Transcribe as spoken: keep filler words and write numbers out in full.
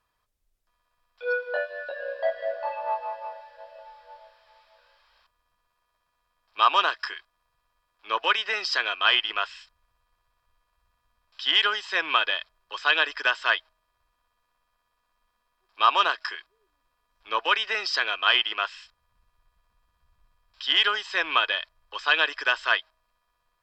まもなく上り電車が参ります。黄色い線までお下がりください。まもなく上り電車が参ります。黄色い線までお下がりください。